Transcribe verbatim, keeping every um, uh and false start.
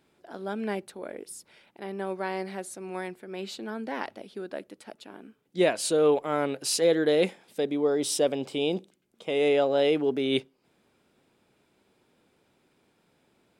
alumni tours, and I know Ryan has some more information on that that he would like to touch on. Yeah, so on Saturday, February seventeenth, K A L A will be